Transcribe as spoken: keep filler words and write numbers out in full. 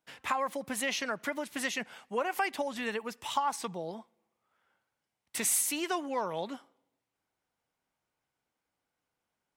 powerful position or privileged position. What if I told you that it was possible to see the world